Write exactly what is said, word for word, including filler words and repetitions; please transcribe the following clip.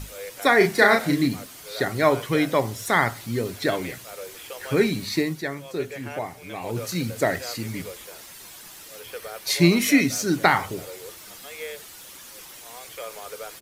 在家庭里想要推动萨提尔教养，可以先将这句话牢记在心里。情绪是大火，